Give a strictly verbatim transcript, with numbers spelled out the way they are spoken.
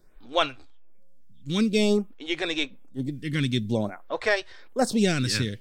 one one game, and you're gonna get you're, they're gonna get blown out. Okay, let's be honest yeah. here.